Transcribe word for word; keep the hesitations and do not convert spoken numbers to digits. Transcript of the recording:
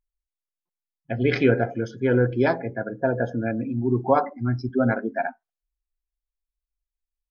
Erlijio eta filosofia-edukiak eta bertzaletasunaren ingurukoak eman zituen argitara.